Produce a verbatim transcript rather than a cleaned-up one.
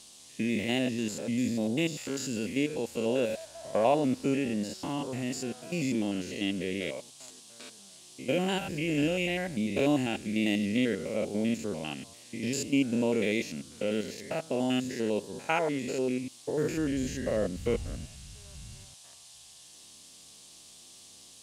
Who manages usable hit versus a vehicle for the lift are all included in this comprehensive easy understand video. You don't have to be a millionaire, you don't have to be an engineer to put up a win for one. You just need the motivation, whether to stop the line to your local power utility or to reduce your carbon footprint.